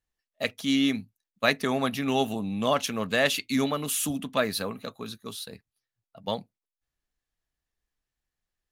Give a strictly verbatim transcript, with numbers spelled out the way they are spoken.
é que vai ter uma de novo no norte e nordeste e uma no sul do país, é a única coisa que eu sei, tá bom?